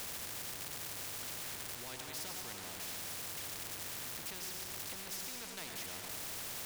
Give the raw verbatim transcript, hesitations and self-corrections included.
Why do we suffer in life? Because in the scheme of nature,